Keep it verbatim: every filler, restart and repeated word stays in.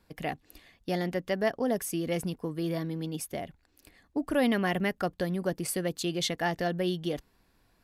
jelentette be Oleksij Reznyikov védelmi miniszter. Ukrajna már megkapta a nyugati szövetségesek által beígért